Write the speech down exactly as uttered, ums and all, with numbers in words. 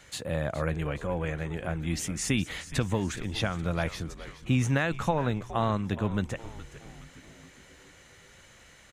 uh, or anyway Galway and, and U C C to vote in Shannon elections. He's now calling on the government to